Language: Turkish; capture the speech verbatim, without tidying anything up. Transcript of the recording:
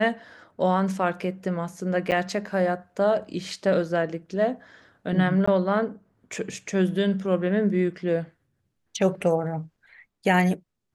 o an fark ettim aslında gerçek hayatta, işte özellikle Hı hı. önemli olan çö- çözdüğün problemin büyüklüğü. Çok doğru. Yani